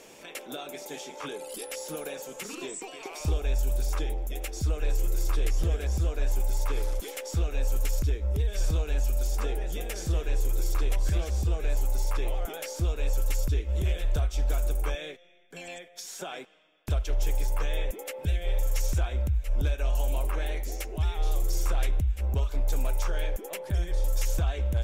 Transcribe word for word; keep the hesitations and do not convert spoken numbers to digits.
Log extension clip, yeah. Slow dance with the stick, slow dance with the stick, yeah. Slow dance with the stick, slow dance, slow dance with the stick, yeah. Slow dance with the stick, yeah. Slow dance with the stick, yeah. Slow dance with the stick, slow, slow dance with the stick, yeah. Slow dance with the stick, yeah. Thought you got the bag, bag, sight. Thought your chick is bad, nigga, sight. Let her hold my rags, wow, sight. Welcome to my trap, okay, sight.